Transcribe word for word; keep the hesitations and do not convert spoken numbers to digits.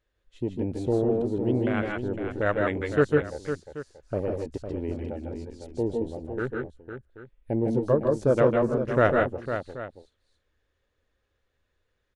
She had been sold to the ringmaster of a traveling circus. I had stipulated on the disposal of her, and was about to set out on the travel.